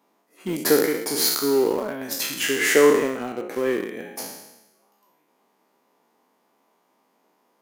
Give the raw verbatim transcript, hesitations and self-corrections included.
He took it to school and his teacher showed him how to play it.